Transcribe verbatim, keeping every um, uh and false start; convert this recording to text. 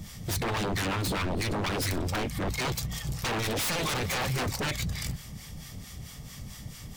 is going down, so I'm utilizing light from it. I'm going to show you guys real quick